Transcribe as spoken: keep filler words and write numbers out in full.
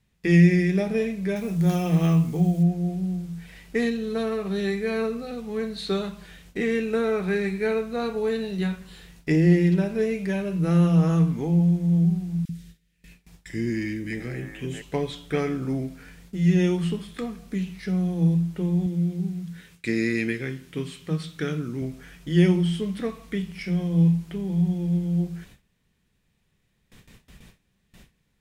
E la regardamos, e la regardamos en sa, e la regardamos en ya, e la regardamos. Que vengan tus pascalu, y eu sou pichotto. Que vengan tus pascalu, y eu sou pichotto.